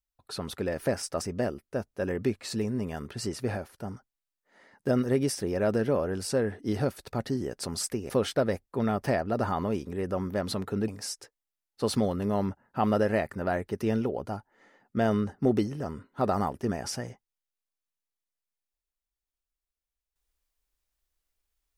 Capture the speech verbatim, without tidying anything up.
och som skulle fästas i bältet eller byxlinningen precis vid höften. Den registrerade rörelser i höftpartiet som steg. Första veckorna tävlade han och Ingrid om vem som kunde längst. Så småningom hamnade räkneverket i en låda, men mobilen hade han alltid med sig.